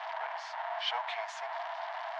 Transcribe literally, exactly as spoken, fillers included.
Race showcasing